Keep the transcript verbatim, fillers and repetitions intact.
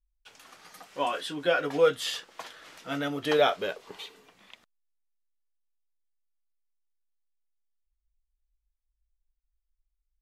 Right, so we'll go to the woods and then we'll do that bit.